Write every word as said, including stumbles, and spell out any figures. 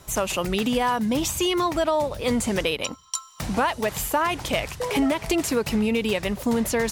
Social media may seem a little intimidating. But with Sidekick, connecting to a community of influencers